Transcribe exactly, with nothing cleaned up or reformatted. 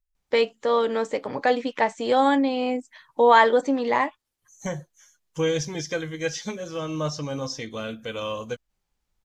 respecto, no sé, como calificaciones o algo similar? Pues mis calificaciones van más o menos igual, pero